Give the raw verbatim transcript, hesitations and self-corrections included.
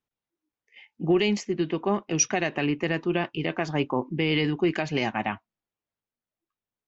Gure institutuko euskara eta literatura irakasgaiko B ereduko ikaslea gara.